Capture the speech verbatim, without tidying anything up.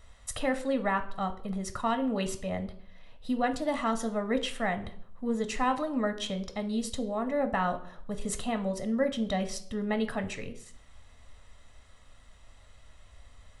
Carefully wrapped up in his cotton waistband, he went to the house of a rich friend who was a traveling merchant and used to wander about with his camels and merchandise through many countries.